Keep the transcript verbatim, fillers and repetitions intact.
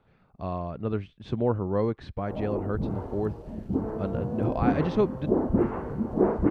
Uh, another some more heroics by Jalen Hurts in the fourth. Uh, no, I, I just hope.